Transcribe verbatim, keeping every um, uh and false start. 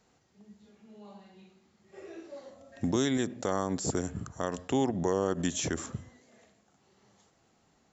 были танцы артур бабичев